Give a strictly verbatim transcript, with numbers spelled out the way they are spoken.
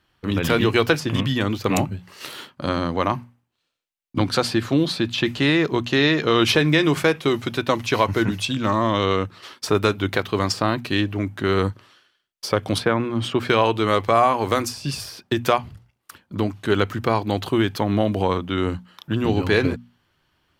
Méditerranée orientale, c'est Libye, mmh. hein, notamment. Mmh, oui. euh, voilà. Donc ça, c'est bon, c'est checké, ok. Euh, Schengen, au fait, euh, peut-être un petit rappel utile, hein, euh, ça date de quatre-vingt-cinq, et donc euh, ça concerne, sauf erreur de ma part, vingt-six États, donc euh, la plupart d'entre eux étant membres de l'Union européenne.